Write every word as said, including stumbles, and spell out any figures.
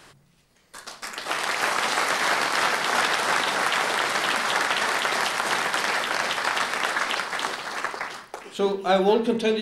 So I will continue